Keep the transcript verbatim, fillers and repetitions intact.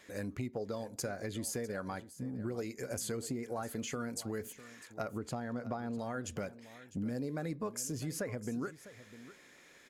And people don't, uh, as you say there, Mike, really associate life insurance with uh, retirement by and large. But many, many books, as you say, have been written